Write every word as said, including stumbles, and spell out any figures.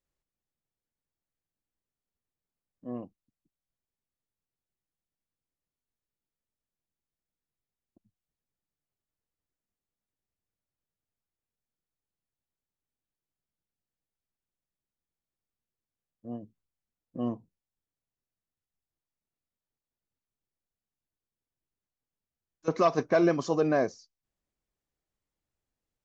مم. مم. مم. تطلع تتكلم قصاد الناس.